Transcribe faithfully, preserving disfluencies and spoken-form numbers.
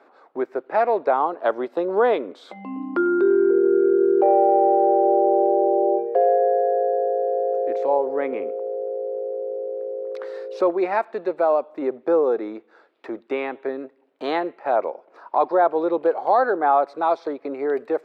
With the pedal down, everything rings. It's all ringing. So we have to develop the ability to dampen and pedal. I'll grab a little bit harder mallets now so you can hear a difference.